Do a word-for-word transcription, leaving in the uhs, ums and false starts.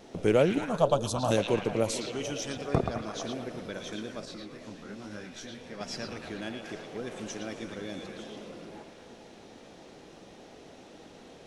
Pero algunos capaz que son más de a corto plazo. Incluye un centro de internación y recuperación de pacientes con problemas de adicciones que va a ser regional y que puede funcionar aquí en Fragante.